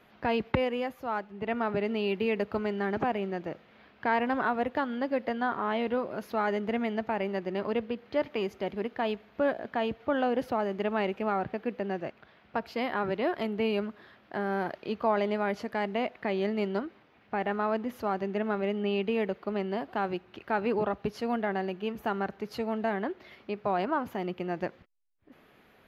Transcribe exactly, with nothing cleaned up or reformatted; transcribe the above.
കൈപ്പേറിയ സ്വാതന്ത്ര്യം അവർ നേടിയെടുക്കുമെന്നാണ് പറയുന്നത്. കാരണം അവർക്ക് അന്ന് കിട്ടുന്ന ആ ഒരു സ്വാതന്ത്ര്യം എന്ന് പറയുന്നതിന് ഒരു ബിറ്റർ ടേസ്റ്റ് ആയിരിക്കും, ഒരു കയ്പ്പ് കയ്പുള്ള ഒരു സ്വാതന്ത്ര്യമായിരിക്കും അവർക്ക് കിട്ടുന്നത്. പക്ഷേ അവർ എന്ത് ചെയ്യും, ഈ കോളനി വാഴ്ചക്കാരുടെ കയ്യിൽ നിന്നും പരമാവധി സ്വാതന്ത്ര്യം അവർ നേടിയെടുക്കുമെന്ന് കവി കവി ഉറപ്പിച്ചുകൊണ്ടാണ് അല്ലെങ്കിൽ സമർത്ഥിച്ചുകൊണ്ടാണ് ഈ പോയം അവസാനിക്കുന്നത്.